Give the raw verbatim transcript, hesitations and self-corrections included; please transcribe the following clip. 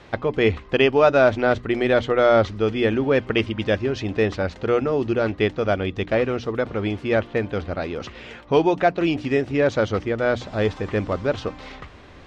A COPE, treboadas nas primeiras horas do día en Lugo e precipitacións intensas. Tronou durante toda a noite, caeron sobre a provincia centos de raios. Houbo catro incidencias asociadas a este tempo adverso.